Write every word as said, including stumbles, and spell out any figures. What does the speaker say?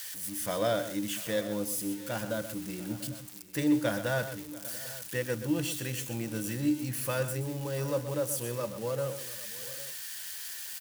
vi falar, eles pegam assim o cardápio dele, o que tem no cardápio, pega duas, três comidas e, e fazem uma elaboração, elabora